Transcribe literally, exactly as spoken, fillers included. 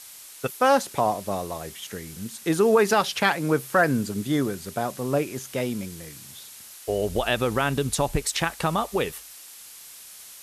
The first part of our live streams is always us chatting with friends and viewers about the latest gaming news. Or whatever random topics chat come up with.